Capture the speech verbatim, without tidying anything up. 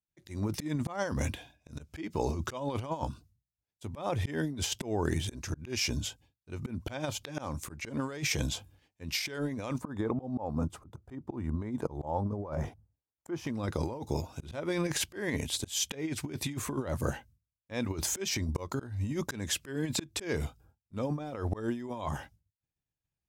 with the environment and the people who call it home. It's about hearing the stories and traditions that have been passed down for generations and sharing unforgettable moments with the people you meet along the way. Fishing like a local is having an experience that stays with you forever. And with Fishing Booker, you can experience it too, no matter where you are.